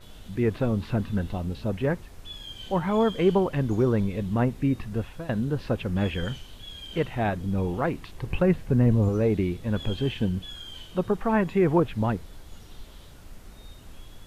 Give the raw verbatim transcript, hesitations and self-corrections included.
be its own sentiment on the subject, or however able and willing it might be to defend such a measure, it had no right to place the name of a lady in a position the propriety of which might